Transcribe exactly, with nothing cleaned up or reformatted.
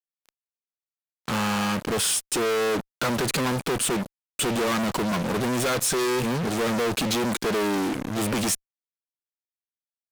a prostě tam teďka mám to, co, co dělám, jako mám organizaci, rozvolím velký gym, který v Uzbekistánu